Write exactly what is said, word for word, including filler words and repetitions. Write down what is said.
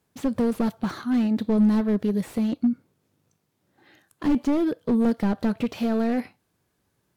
of those left behind will never be the same. I did look up Doctor Taylor,